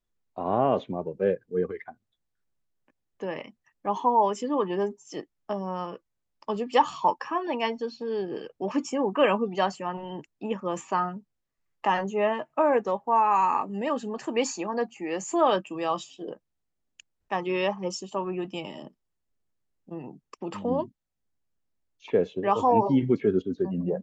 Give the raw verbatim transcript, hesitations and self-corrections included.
啊，数码宝贝我也会看。对，然后其实我觉得这呃，我觉得比较好看的应该就是我会，其实我个人会比较喜欢一和三，感觉二的话没有什么特别喜欢的角色，主要是感觉还是稍微有点嗯普通。嗯，确实，然后我感觉第一部确实是最经典嗯，的。